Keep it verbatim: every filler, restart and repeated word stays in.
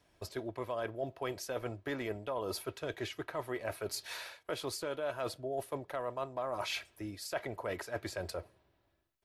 It will provide one point seven billion dollars for Turkish recovery efforts. Rachel Sturder has more from Kahramanmaraş, the second quake's epicenter.